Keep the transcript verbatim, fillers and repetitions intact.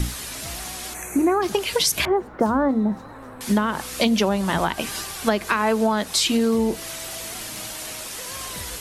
You know, I think I'm just kind of done not enjoying my life. Like, I want to